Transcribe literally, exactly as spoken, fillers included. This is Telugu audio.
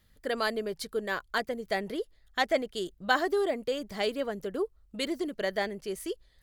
క్రమాన్ని మెచ్చుకున్న అతని తండ్రి అతనికి బహదూర్ అంటే ధైర్యవంతుడు బిరుదును ప్రదానం చేసి,